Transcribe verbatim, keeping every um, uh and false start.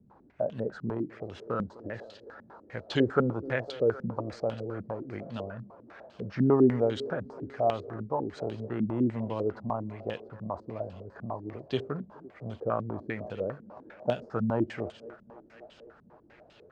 uh, next week for the sperms test. We have two further tests, both in Barcelona week eight, week nine. And during those tests, the cars will evolve. So indeed, even by the time we get to Barcelona, the car will look different from the car we've seen today. That's the nature of